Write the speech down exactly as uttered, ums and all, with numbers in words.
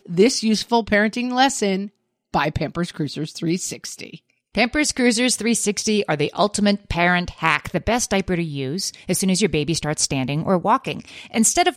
this useful parenting lesson by Pampers Cruisers three sixty. Pampers Cruisers three sixty are the ultimate parent hack, the best diaper to use as soon as your baby starts standing or walking. Instead of